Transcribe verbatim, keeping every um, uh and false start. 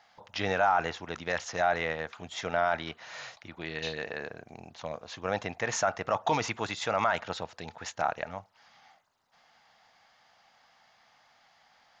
generale sulle diverse aree funzionali, di cui, eh, insomma, sicuramente interessante, però come si posiziona Microsoft in quest'area, no?